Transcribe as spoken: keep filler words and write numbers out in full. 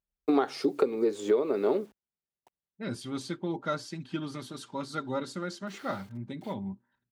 Não machuca, não lesiona, não? É, se você colocar cem quilos nas suas costas agora, você vai se machucar. Não tem como.